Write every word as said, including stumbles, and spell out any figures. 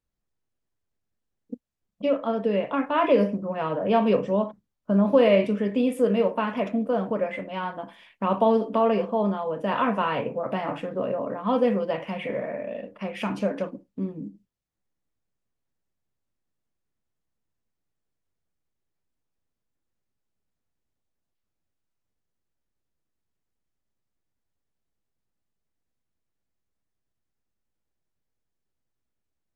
就呃，对，二发这个挺重要的，要么有时候可能会就是第一次没有发太充分或者什么样的，然后包包了以后呢，我再二发一会儿，半小时左右，然后再时候再开始开始上气儿蒸。嗯。